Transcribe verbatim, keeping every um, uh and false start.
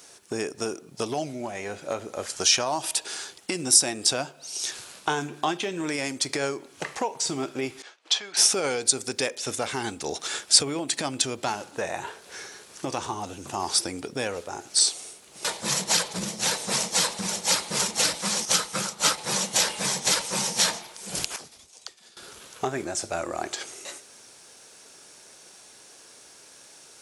the, the, the long way of, of, of the shaft in the centre, and I generally aim to go approximately two-thirds of the depth of the handle. So we want to come to about there. It's not a hard and fast thing, but thereabouts. I think that's about right.